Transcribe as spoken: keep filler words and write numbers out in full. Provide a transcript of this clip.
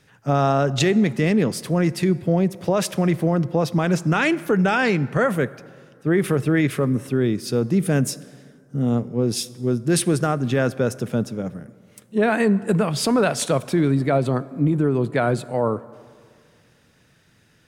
Uh, Jaden McDaniels, twenty-two points, plus twenty-four in the plus minus, nine for nine, perfect. Three for three from the three. So defense uh, was, was, this was not the Jazz best defensive effort. Yeah, and, and the, some of that stuff too, these guys aren't, neither of those guys are